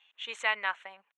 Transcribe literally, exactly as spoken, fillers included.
She said nothing.